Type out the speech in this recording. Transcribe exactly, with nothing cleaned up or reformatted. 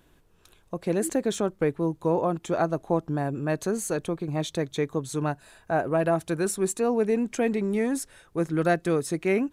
Okay, let's take a short break. We'll go on to other court ma matters, uh, talking hashtag Jacob Zuma uh, right after this. We're still within trending news with Lorato Sekeng.